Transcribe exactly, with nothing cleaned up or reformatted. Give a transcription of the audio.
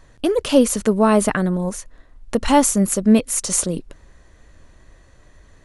In the case of the wiser animals, the person submits to sleep.